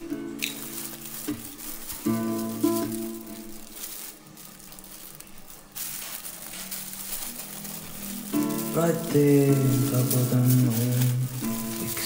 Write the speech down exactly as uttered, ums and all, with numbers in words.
Right there, top of the moon.